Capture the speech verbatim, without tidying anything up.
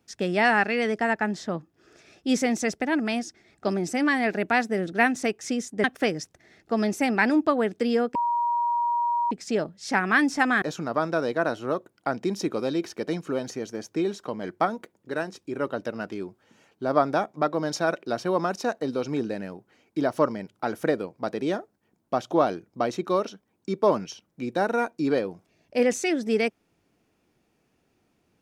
és que hi ha darrere de cada cançó. I sense esperar més, comencem amb el repàs dels grans èxits de McFest. Comencem amb un power trio que ficció, Shaman Shaman. És una banda de garage rock antin-psicodèlics que té influències d'estils com el punk, grunge i rock alternatiu. La banda va començar la seva marxa el dos mil dinou i la formen Alfredo, bateria, Pasqual, baix i cors, i Pons, guitarra i veu. Els seus directes